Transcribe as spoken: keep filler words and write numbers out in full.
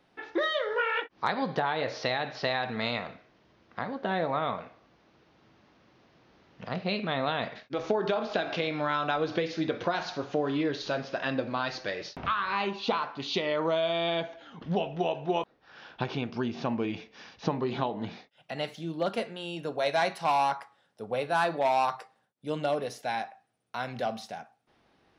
I will die a sad, sad man. I will die alone. I hate my life. Before dubstep came around, I was basically depressed for four years since the end of MySpace. I shot the sheriff. Whoop, whoop, whoop. I can't breathe. Somebody, somebody help me. And if you look at me, the way that I talk, the way that I walk, you'll notice that I'm dubstep.